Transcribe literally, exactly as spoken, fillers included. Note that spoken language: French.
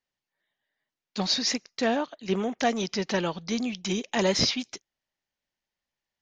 Dans ce secteur, les montagnes étaient alors dénudées à la suite